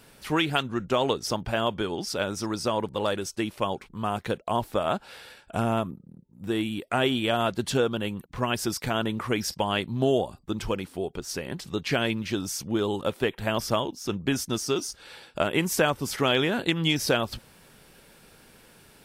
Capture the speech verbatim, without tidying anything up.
three hundred dollars on power bills as a result of the latest default market offer. Um, the A E R determining prices can't increase by more than twenty-four percent. The changes will affect households and businesses uh, in South Australia, in New South